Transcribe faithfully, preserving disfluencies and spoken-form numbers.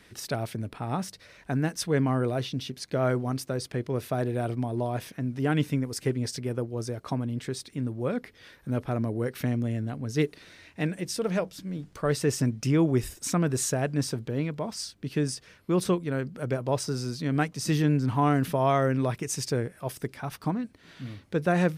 staff in the past, and that's where my relationships go once those people have faded out of my life. And the only thing that was keeping us together was our common interest in the work, and they're part of my work family, and that was it. And it sort of helps me process and deal with some of the sadness of being a boss, because we all talk, you know, about bosses as, you know, make decisions and hire and fire, and like it's just a off the cuff comment. Mm. But they have